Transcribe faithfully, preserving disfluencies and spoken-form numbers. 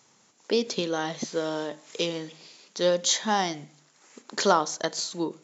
Betty lies uh, in the train class at school.